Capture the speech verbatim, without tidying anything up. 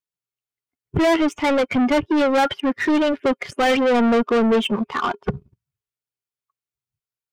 Throughout his time at Kentucky, Rupp's recruiting focused largely on local and regional talent.